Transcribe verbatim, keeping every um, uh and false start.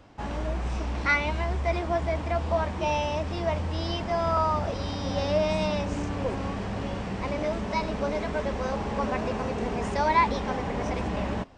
A mí me gusta el Hipocentro porque es divertido y es cool. A mí me gusta el Hipocentro porque puedo compartir con mi profesora y con mi profesor externo.